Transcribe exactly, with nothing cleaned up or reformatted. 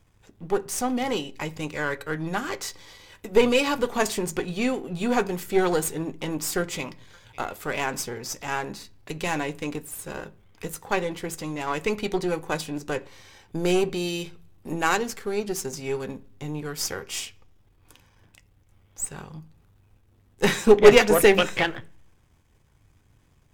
what so many, I think, Eric, are not, they may have the questions, but you you have been fearless in, in searching uh, for answers. And again, I think it's uh, it's quite interesting now. I think people do have questions, but maybe not as courageous as you in, in your search. So, what yes, do you have to what, say? What can,